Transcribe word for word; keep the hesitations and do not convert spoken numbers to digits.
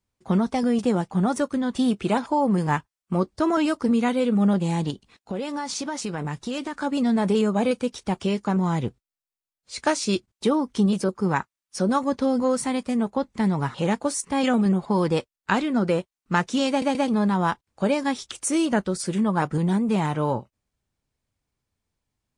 この類ではこの属の T ピラフォームが最もよく見られるものであり、これがしばしば蒔枝カビの名で呼ばれてきた経過もある。しかし、上記に属は、その後統合されて残ったのがヘラコスタイロムの方であるので、蒔枝ダダの名は、これが引き継いだとするのが無難であろう。